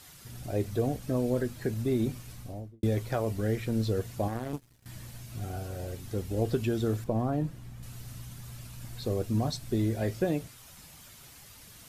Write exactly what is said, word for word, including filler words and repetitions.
I don't know what it could be. All the uh, calibrations are fine. Uh, the voltages are fine. So it must be, I think,